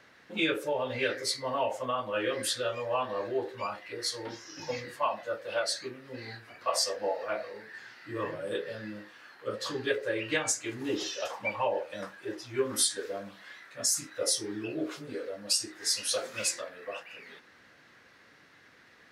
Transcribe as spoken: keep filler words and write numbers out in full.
Erfarenheter som man har från andra gömslen och andra våtmarker så kom vi fram till att det här skulle nog passa bra här och göra en, och jag tror detta är ganska unikt att man har en, ett gömsle där man kan sitta så lågt ner, där man sitter som sagt nästan i vatten.